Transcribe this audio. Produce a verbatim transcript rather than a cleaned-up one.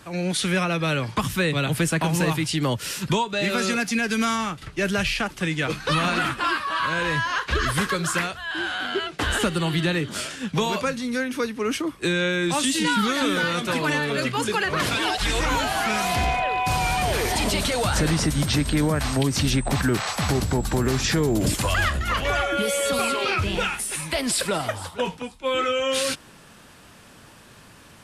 On se verra là-bas alors. Parfait, voilà. On fait ça comme ça effectivement. Bon ben. Évasion euh... Latina demain, il y a de la chatte les gars. Voilà. Allez, vu comme ça, ça donne envie d'aller. Bon. On veut pas le jingle une fois du Polo Show euh, oh, si, si, si tu veux. Euh, attends, euh, je pense qu'on l'a pas fait. D J K un. Salut, c'est D J K un. Moi aussi j'écoute le Popo Polo Show. Le son dance, dance floor. Popo Polo.